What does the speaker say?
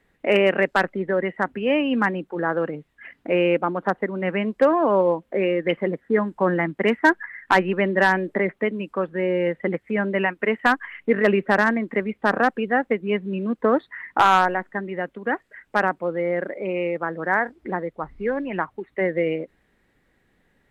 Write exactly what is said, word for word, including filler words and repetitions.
eh, repartidores a pie y manipuladores. Eh, vamos a hacer un evento eh, de selección con la empresa. Allí vendrán tres técnicos de selección de la empresa y realizarán entrevistas rápidas de diez minutos a las candidaturas para poder eh, valorar la adecuación y el ajuste de